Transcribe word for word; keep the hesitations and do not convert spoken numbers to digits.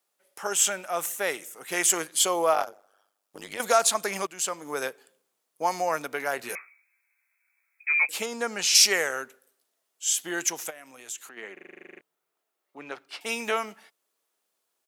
person of faith. Okay, so, so uh, when you give God something, he'll do something with it. One more in the big idea. The kingdom is shared, spiritual family is created. When the kingdom